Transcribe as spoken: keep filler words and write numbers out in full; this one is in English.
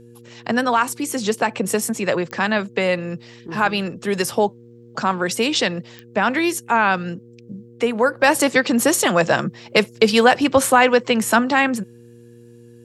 And then the last piece is just that consistency that we've kind of been mm-hmm. having through this whole conversation. Boundaries, um, they work best if you're consistent with them. If if you let people slide with things sometimes,